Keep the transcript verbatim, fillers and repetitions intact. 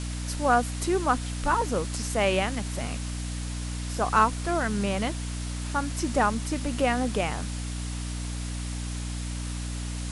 'Twas too much puzzled to say anything. So after a minute Humpty Dumpty began again.